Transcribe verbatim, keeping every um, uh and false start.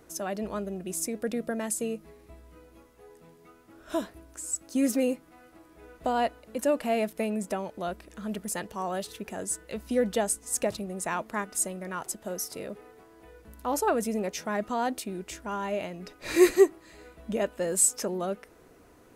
so I didn't want them to be super duper messy. Excuse me. But it's okay if things don't look one hundred percent polished, because if you're just sketching things out, practicing, they're not supposed to. Also, I was using a tripod to try and get this to look